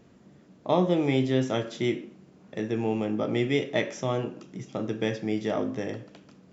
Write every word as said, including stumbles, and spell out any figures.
all the majors are cheap at the moment but maybe Exxon is not the best major out there